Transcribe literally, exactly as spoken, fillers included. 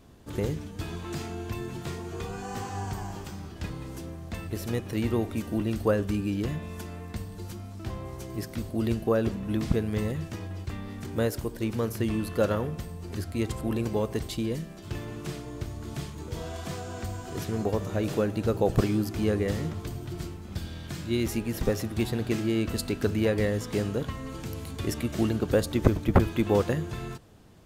इसमें three row की cooling coil दी गई है। इसकी कूलिंग कॉइल ब्लू पेन में है। मैं इसको थ्री मंथ से यूज़ कर रहा हूँ। इसकी कूलिंग बहुत अच्छी है। इसमें बहुत हाई क्वालिटी का कॉपर यूज़ किया गया है। ये इसी की स्पेसिफिकेशन के लिए एक स्टिकर दिया गया है इसके अंदर। इसकी cooling capacity fifty fifty watt है।